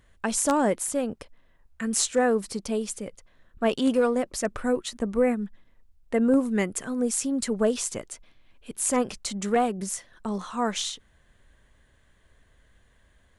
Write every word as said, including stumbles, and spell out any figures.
I saw it sink, and strove to taste it. My eager lips approached the brim. The movement only seemed to waste it. It sank to dregs, all harsh